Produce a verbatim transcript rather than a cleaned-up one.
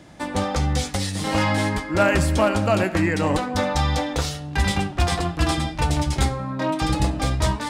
la espalda le dieron.